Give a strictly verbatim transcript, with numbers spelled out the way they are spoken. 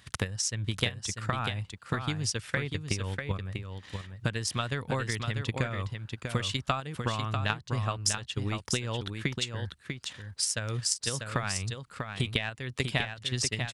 this and began, this to, and cry, began to cry, for he was afraid, he was of, the afraid of the old woman. But his mother, but ordered, his mother him to ordered him to go, for she thought it wrong not to help such a weakly old creature. So, still, so crying, still crying, he gathered the he cabbages, gathered the into,